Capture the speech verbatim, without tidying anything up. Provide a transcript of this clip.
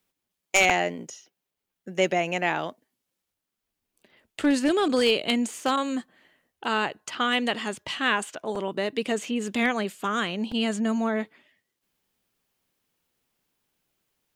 and they bang it out. Presumably in some uh, time that has passed a little bit, because he's apparently fine. He has no more